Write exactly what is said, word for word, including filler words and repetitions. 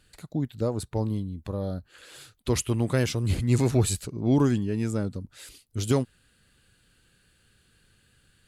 какую-то, да, в исполнении про то, что, ну, конечно, он не, не вывозит уровень, я не знаю, там, ждем